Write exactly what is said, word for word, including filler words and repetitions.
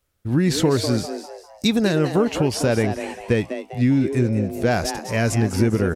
resources, even in a virtual setting, that you invest as an exhibitor